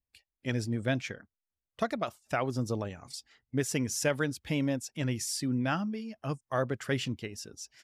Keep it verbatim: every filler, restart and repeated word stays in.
in his new venture. Talk about thousands of layoffs, missing severance payments, and a tsunami of arbitration cases.